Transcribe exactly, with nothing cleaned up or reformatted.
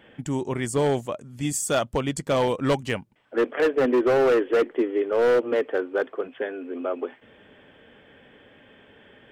to resolve this uh, political logjam? The president is always active in all matters that concern Zimbabwe.